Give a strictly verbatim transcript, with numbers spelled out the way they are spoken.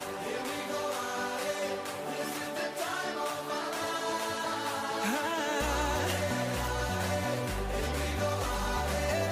Here we go out, this is the time of my life. Here we go out.